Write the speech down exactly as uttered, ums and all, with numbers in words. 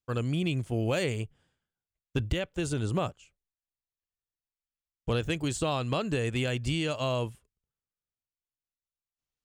or in a meaningful way, the depth isn't as much. But I think we saw on Monday the idea of